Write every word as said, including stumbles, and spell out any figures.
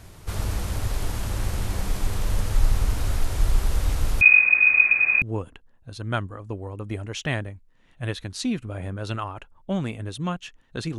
Wood, as a member of the world of the understanding, and is conceived by him as an ought only inasmuch as he